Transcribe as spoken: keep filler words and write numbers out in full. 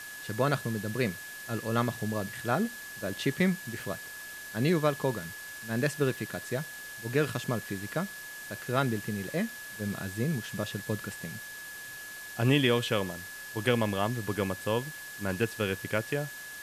שבו אנחנו מדברים על עולם החומרה בכלל ועל צ'יפים בפרט. אני יובל קוגן, מהנדס וריפיקציה, בוגר חשמל פיזיקה, סקרן בלתי נלאה ומאזין מושבע של פודקאסטים. אני ליאור שרמן, בוגר ממר"ם ובוגר מצוב, מהנדס וריפיקציה,